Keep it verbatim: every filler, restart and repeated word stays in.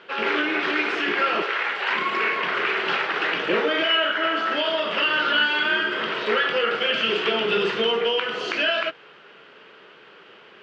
Three weeks ago. And we got our first qualifying line. Sprinkler officials going to the scoreboard.